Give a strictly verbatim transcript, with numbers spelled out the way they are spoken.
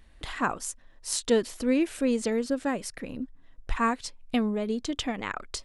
house stood three freezers of ice cream, packed and ready to turn out.